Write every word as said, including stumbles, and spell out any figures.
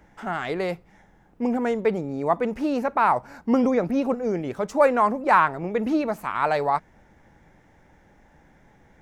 หายเลยมึงทำไมเป็นอย่างนี้วะเป็นพี่ซะเปล่ามึงดูอย่างพี่คนอื่นดิเขาช่วยน้องทุกอย่างอ่ะมึงเป็นพี่ภาษาอะไรวะ